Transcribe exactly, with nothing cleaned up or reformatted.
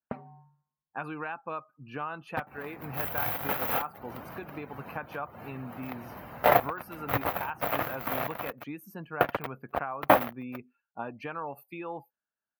As we wrap up John chapter eight and head back to the other Gospels, it's good to be able to catch up in these verses and these passages as we look at Jesus' interaction with the crowds and the uh, general feel